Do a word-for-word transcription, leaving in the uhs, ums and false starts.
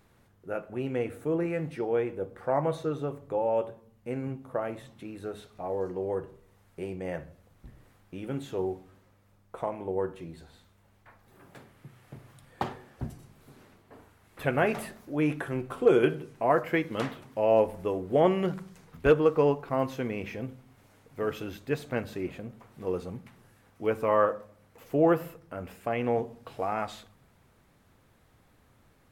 that we may fully enjoy the promises of God in Christ Jesus our Lord. Amen. Even so, come Lord Jesus. Tonight we conclude our treatment of the one biblical consummation versus dispensationalism with our fourth and final class